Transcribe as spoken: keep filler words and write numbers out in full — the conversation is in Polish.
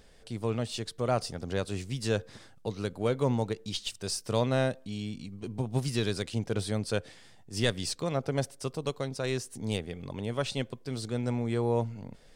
takiej wolności eksploracji, na tym, że ja coś widzę odległego, mogę iść w tę stronę, i, bo, bo widzę, że jest jakieś interesujące zjawisko, natomiast co to do końca jest, nie wiem. No mnie właśnie pod tym względem ujęło